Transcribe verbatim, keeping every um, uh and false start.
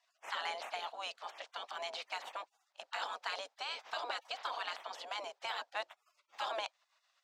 Sarlène Feyroux est consultante en éducation et parentalité, formatrice en relations humaines et thérapeute, formée